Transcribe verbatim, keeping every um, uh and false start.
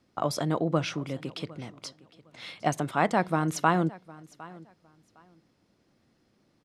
aus einer Oberschule gekidnappt. Erst am Freitag waren zwei und